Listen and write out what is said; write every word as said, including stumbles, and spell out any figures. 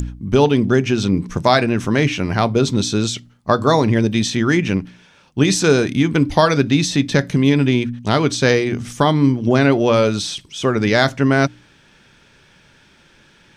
building bridges and providing information on how businesses are growing here in the D C region. Lisa, you've been part of the D C tech community, I would say, from when it was sort of the aftermath.